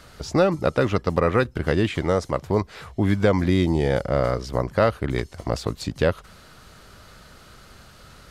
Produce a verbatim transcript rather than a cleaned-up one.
сна, а также отображать приходящие на смартфон уведомления о звонках или там, о соцсетях.